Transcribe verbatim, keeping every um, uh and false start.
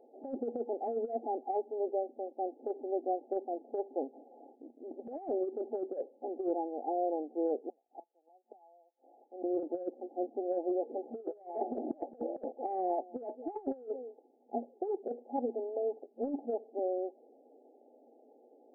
Some people think, oh yes, I'm arching against this, I'm pushing against this, I'm twisting. Then you can take it and do it on your own and do it after lunch hour and do a break from hunching over your computer. uh, yeah, probably, I think it's probably the most interesting